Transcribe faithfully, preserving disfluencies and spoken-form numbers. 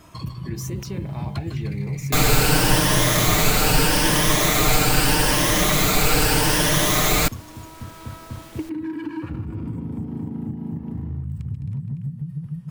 Le septième art algérien, c'est...